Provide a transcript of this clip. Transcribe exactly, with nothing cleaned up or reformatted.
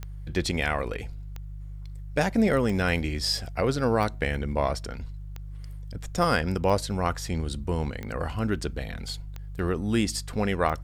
Ditching Hourly. Back in the early nineties, I was in a rock band in Boston. At the time, the Boston rock scene was booming. There were hundreds of bands. There were at least twenty rock